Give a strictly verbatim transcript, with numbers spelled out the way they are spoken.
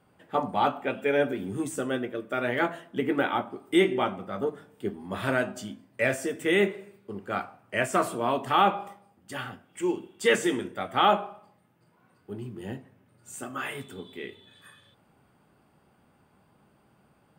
हम बात करते रहे तो यूं ही समय निकलता रहेगा, लेकिन मैं आपको एक बात बता दूं कि महाराज जी ऐसे थे, उनका ऐसा स्वभाव था, जहां जो जैसे मिलता था उन्हीं में समाहित होके